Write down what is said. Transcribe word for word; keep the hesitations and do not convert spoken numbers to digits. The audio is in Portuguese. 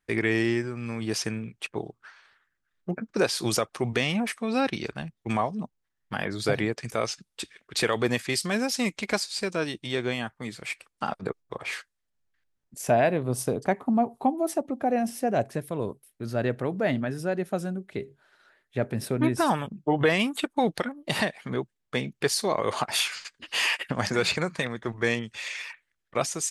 Segredo não ia ser, tipo, o que eu pudesse usar pro bem, eu acho que eu usaria, né? Pro mal, não. Mas usaria tentar ti- tirar o benefício, mas assim, o que que a sociedade ia ganhar com isso? Acho que nada, eu acho. Sério, você. que- Como, como você aplicaria na sociedade? Que você falou, usaria para o bem, mas usaria fazendo o quê? Já pensou nisso? Então, não- o bem, tipo, pra mim, é meu bem pessoal, eu acho. Mas acho que não tem muito bem pra sociedade.